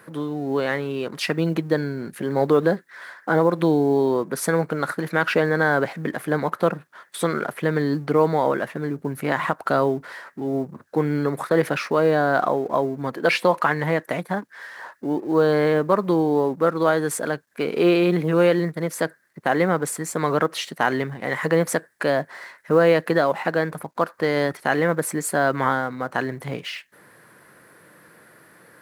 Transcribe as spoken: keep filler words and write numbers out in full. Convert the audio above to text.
برضو يعني متشابهين جدا في الموضوع ده. انا برضو بس انا ممكن اختلف معاك شويه ان انا بحب الافلام اكتر، خصوصا الافلام الدراما او الافلام اللي بيكون فيها حبكه و... وبتكون مختلفه شويه او او ما تقدرش تتوقع النهايه بتاعتها. و- وبرضو برضو عايز اسالك ايه ايه الهوايه اللي انت نفسك تتعلمها بس لسه ما جربتش تتعلمها؟ يعني حاجه نفسك هوايه كده او حاجه انت فكرت تتعلمها بس لسه ما ما اتعلمتهاش.